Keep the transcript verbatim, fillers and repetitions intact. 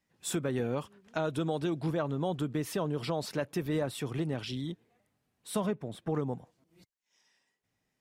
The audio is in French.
Ce bailleur a demandé au gouvernement de baisser en urgence la T V A sur l'énergie, sans réponse pour le moment.